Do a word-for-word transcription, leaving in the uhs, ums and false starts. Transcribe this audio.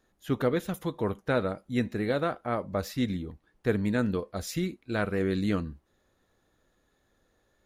Su cabeza fue cortada y entregada a Basilio, terminando así la rebelión.